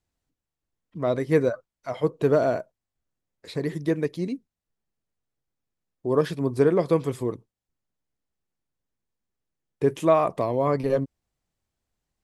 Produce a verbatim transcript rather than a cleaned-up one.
بعد كده احط بقى شريحه جبنه كيري ورشه موتزاريلا، احطهم في الفرن. تطلع طعمها جامد.